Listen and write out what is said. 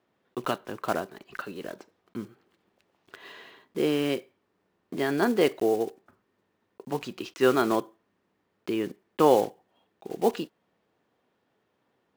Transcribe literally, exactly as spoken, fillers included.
受かった受からないに限らず。うん、でじゃあなんでこう簿記って必要なのっていうと、こう簿記